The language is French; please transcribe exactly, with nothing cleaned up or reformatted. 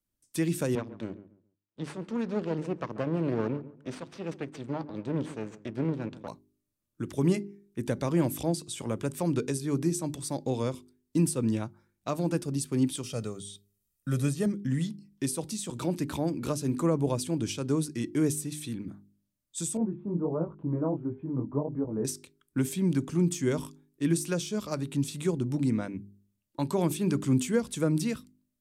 Terrifier deux. Ils sont tous les deux réalisés par Damien Leone et sortis respectivement en deux mille seize et deux mille vingt-trois. Le premier est apparu en France sur la plateforme de S V O D cent pour cent horreur, Insomnia, avant d'être disponible sur Shadows. Le deuxième, lui, est sorti sur grand écran grâce à une collaboration de Shadows et E S C Films. Ce sont des films d'horreur qui mélangent le film gore burlesque, le film de clown tueur et le slasher avec une figure de boogeyman. Encore un film de clown tueur, tu vas me dire ?